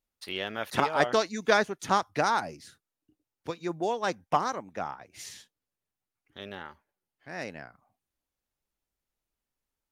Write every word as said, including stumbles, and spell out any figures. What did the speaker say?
C M F T R. I thought you guys were top guys, but you're more like bottom guys. Hey now. Hey now.